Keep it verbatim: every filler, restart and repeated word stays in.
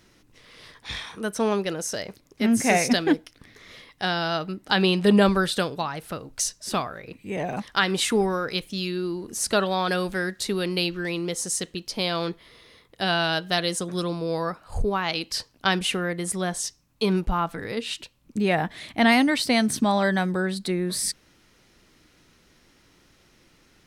That's all I'm going to say. It's okay. Systemic. Um, I mean, the numbers don't lie, folks. Sorry. Yeah. I'm sure if you scuttle on over to a neighboring Mississippi town uh, that is a little more white, I'm sure it is less impoverished. Yeah. And I understand smaller numbers do